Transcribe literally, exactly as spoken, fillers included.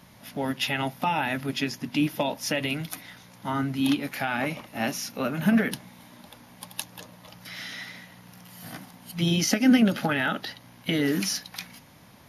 for channel five, which is the default setting on the Akai S eleven hundred. The second thing to point out is